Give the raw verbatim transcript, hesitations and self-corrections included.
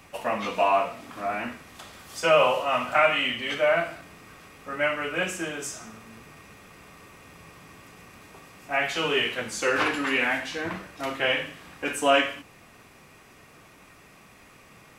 from the bottom, right? So um, how do you do that? Remember, this is actually a concerted reaction, okay? It's like